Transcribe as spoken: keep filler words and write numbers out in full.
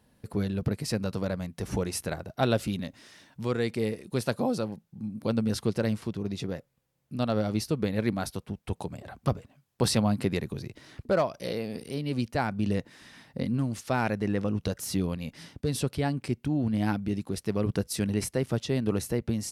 quello, perché sei andato veramente fuori strada. Alla fine vorrei che questa cosa, quando mi ascolterai in futuro, dici beh, non aveva visto bene, è rimasto tutto com'era. Va bene, possiamo anche dire così, però è, è inevitabile eh, non fare delle valutazioni. Penso che anche tu ne abbia di queste valutazioni, le stai facendo, le stai pensando